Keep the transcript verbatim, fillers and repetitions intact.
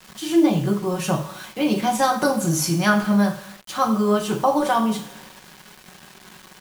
这是哪个歌手？因为你看像邓紫棋那样，他们唱歌是包括张碧晨。